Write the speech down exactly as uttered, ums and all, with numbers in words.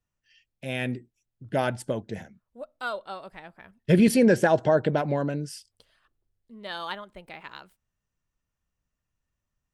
and God spoke to him. Oh, oh, okay, okay. Have you seen the South Park about Mormons? No, I don't think I have.